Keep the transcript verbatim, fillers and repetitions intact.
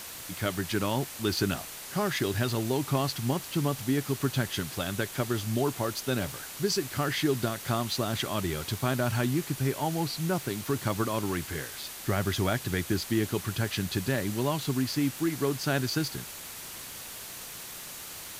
Coverage at all? Listen up. CarShield has a low-cost month-to-month vehicle protection plan that covers more parts than ever. Visit carshield.com slash audio to find out how you can pay almost nothing for covered auto repairs. Drivers who activate this vehicle protection today will also receive free roadside assistance.